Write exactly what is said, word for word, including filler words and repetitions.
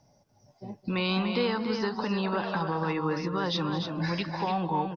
Mende yavuze ko niba aba bayobozi baje muri Congo